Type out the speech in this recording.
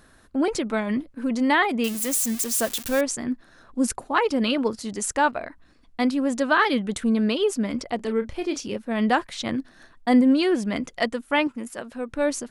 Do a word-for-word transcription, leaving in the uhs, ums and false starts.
Winterbourne, who denied the existence of such a person, was quite unable to discover, and he was divided between amazement at the rapidity of her induction and amusement at the frankness of her Persephone.